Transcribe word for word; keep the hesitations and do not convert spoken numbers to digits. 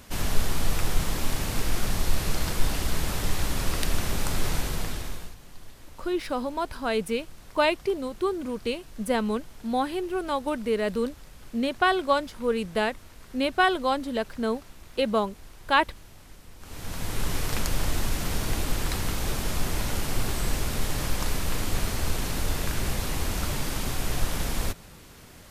অক্ষয় সহমত হয় যে কয়েকটি নতুন রুটে যেমন মহেন্দ্রনগর দেরাদুন, নেপালগঞ্জ হরিদ্বার, নেপালগঞ্জ লক্ষ্ণৌ এবং কাঠ